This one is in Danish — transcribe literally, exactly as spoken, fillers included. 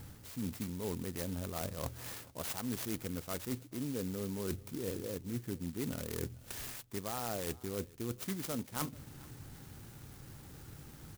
fin, fin mål med i anden halvleg, og, og samlet set kan man faktisk ikke indvende noget mod, at, at Nykøbing vinder. Det var, det var, det var typisk sådan en kamp,